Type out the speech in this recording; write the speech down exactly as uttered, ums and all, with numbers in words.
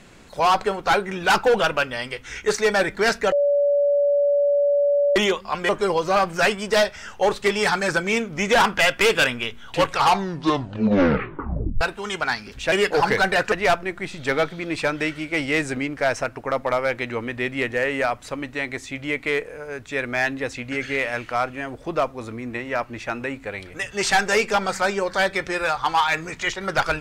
ख्वाब के मुताबिक लाखों घर बन जाएंगे। इसलिए मैं रिक्वेस्ट कर हम हौसला अफजाई की जाए और उसके लिए हमें जमीन दीजिए, हम पे, पे करेंगे और हम घर क्यों नहीं बनाएंगे। हम कंट्रैक्टर जी, आपने किसी जगह की भी निशानदेही की कि ये जमीन का ऐसा टुकड़ा पड़ा हुआ है कि जो हमें दे दिया जाए, या आप समझते हैं कि सीडीए के चेयरमैन या सीडीए के एहलकार जो हैं वो खुद आपको जमीन दें, या आप निशानदेही करेंगे? निशानदेही का मसला ये होता है कि फिर हम एडमिनिस्ट्रेशन में दखल